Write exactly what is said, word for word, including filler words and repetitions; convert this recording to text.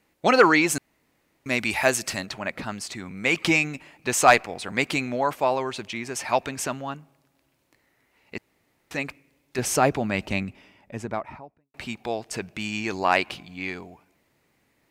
One of the reasons we may be hesitant when it comes to making disciples or making more followers of Jesus, helping someone, is I think disciple making is about helping people to be like you.